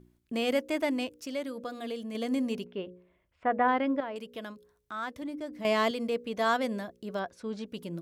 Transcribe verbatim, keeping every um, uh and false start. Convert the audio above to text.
നേരത്തെ തന്നെ ചില രൂപങ്ങളിൽ നിലനിന്നിരിക്കെ, സദാരംഗ് ആയിരിക്കണം ആധുനിക ഖയാലിന്റെ പിതാവെന്ന് ഇവ സൂചിപ്പിക്കുന്നു.